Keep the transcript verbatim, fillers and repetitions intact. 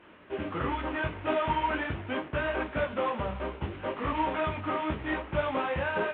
Крутятся улицы церковь дома, кругом крутится моя